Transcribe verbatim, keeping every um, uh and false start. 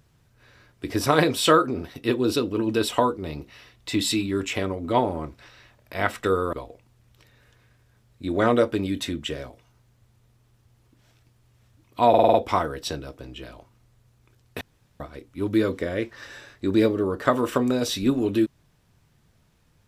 Because I am certain it was a little disheartening to see your channel gone after you wound up in YouTube jail. All pirates end up in jail. Right, you'll be okay. You'll be able to recover from this. You will do